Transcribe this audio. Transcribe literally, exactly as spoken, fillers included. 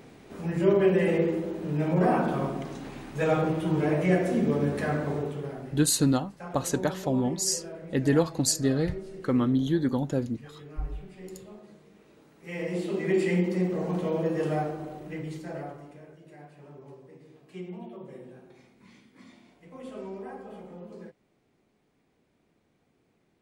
Un giovane innamorato della cultura e attivo nel campo culturale. De Sena, par ses performances, est dès lors considéré comme un milieu de grand avenir.